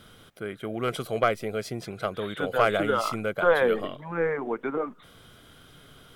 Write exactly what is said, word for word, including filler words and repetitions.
对，就无论是从外形和心情上都有一种焕然一新的感觉哈。对，因为我觉得